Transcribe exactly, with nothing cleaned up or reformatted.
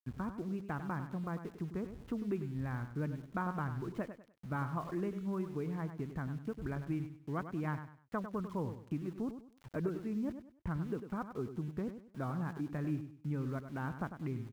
Pháp cũng ghi tám bàn trong ba trận chung kết, trung bình là gần ba bàn mỗi trận, và họ lên ngôi với hai chiến thắng trước Brazil, Croatia trong khuôn khổ chín mươi phút. Ở đội duy nhất thắng được Pháp ở chung kết đó là Italy nhờ loạt đá phạt đền